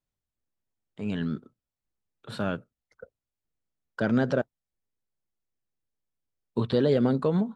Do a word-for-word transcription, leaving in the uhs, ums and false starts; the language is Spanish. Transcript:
En el, o sea, carne atrás. ¿Ustedes le llaman cómo?